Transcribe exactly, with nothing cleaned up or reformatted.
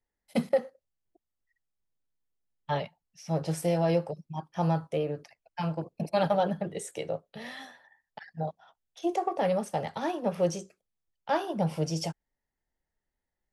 はい。そう、女性はよくまハマっているという韓国のドラマなんですけど。あの、聞いたことありますかね？愛の不時愛の不時着。